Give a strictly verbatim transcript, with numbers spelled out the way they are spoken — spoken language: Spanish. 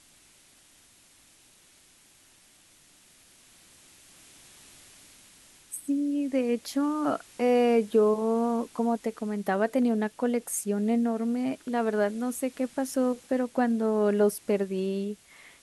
Sí, de hecho, eh, yo, como te comentaba, tenía una colección enorme. La verdad no sé qué pasó, pero cuando los perdí,